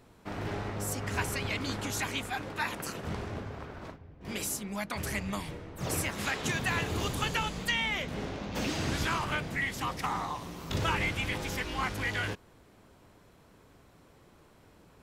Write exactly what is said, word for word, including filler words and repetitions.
C'est grâce à Yami que j'arrive à me battre. Mais six mois d'entraînement servent à que dalle contre Dante. J'en veux plus encore. Allez, divertissez-moi tous les deux.